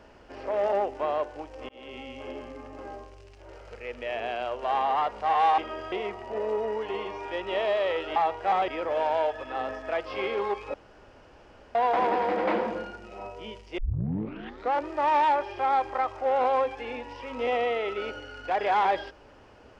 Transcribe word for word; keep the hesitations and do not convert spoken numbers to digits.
Большого пути. Гремела та, и пули звенели, а и ровно строчил. И девушка наша проходит шинели горящей.